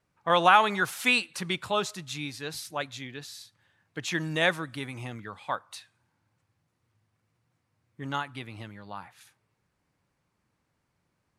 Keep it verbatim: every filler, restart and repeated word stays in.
or allowing your feet to be close to Jesus like Judas, but you're never giving him your heart. You're not giving him your life.